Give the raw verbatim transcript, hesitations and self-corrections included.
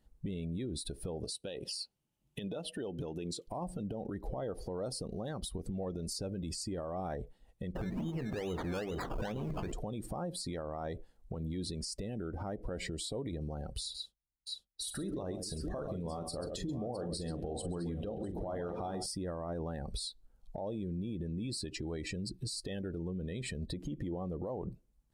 being used to fill the space. Industrial buildings often don't require fluorescent lamps with more than seventy C R I and can even go as low as twenty to twenty-five C R I when using standard high-pressure sodium lamps. Streetlights and parking lots are two more examples where you don't require high C R I lamps. All you need in these situations is standard illumination to keep you on the road.